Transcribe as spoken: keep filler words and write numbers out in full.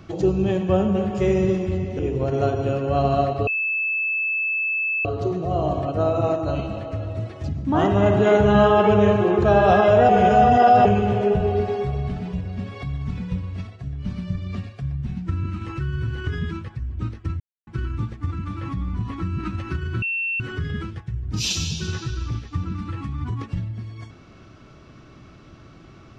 तुम्हें बन के ये वाला जवाब तुम्हारा नहीं। माना जनाब ने पुकारा,